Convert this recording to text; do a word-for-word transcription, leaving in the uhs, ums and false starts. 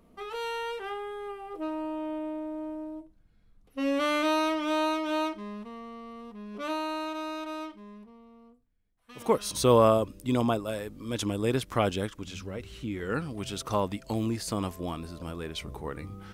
Of course. So, uh, you know, my, I mentioned my latest project, which is right here, which is called The Only Son of One. This is my latest recording.